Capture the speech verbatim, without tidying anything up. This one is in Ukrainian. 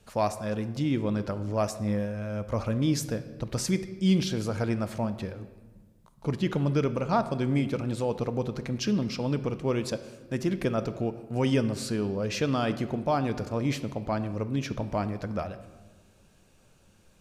класна ар енд ді, вони там власні програмісти. Тобто світ інший взагалі на фронті. Круті командири бригад, вони вміють організовувати роботу таким чином, що вони перетворюються не тільки на таку воєнну силу, а ще на ай ті-компанію, технологічну компанію, виробничу компанію і так далі.